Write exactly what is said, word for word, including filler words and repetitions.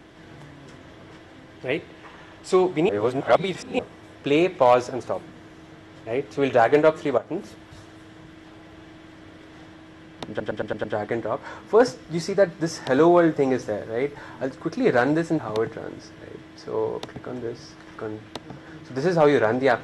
right? So we need to play, pause and stop, right? So we'll drag and drop three buttons. Drag and drop. First you see that this hello world thing is there, right? I'll quickly run this and how it runs, right? So click on this, click on, so this is how you run the app.